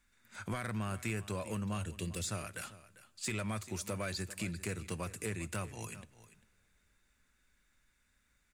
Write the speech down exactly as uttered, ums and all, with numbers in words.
Varmaa tietoa on mahdotonta saada, sillä matkustavaisetkin kertovat eri tavoin.